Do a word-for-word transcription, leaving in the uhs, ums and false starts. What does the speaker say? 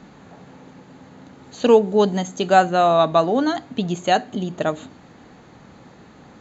срок годности газового баллона пятьдесят литров